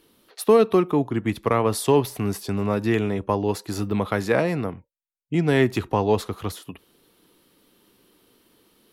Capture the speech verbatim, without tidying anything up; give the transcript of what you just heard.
Стоит только укрепить право собственности на надельные полоски за домохозяином, и на этих полосках растут